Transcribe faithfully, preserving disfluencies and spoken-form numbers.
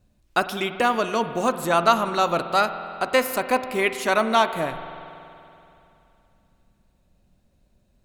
ਅਥਲੀਟਾਂ ਵੱਲੋਂ ਬਹੁਤ ਜ਼ਿਆਦਾ ਹਮਲਾਵਰਤਾ ਅਤੇ ਸਖ਼ਤ ਖੇਡ ਸ਼ਰਮਨਾਕ ਹੈ।